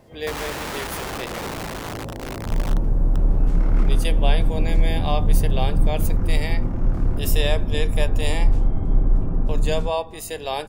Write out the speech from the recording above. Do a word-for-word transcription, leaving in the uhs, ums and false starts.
Display में भी देख सकते हैं। नीचे बाएं कोने में आप इसे लॉन्च कर सकते हैं, जिसे ऐप प्लेयर कहते हैं। और जब आप इसे लॉन्च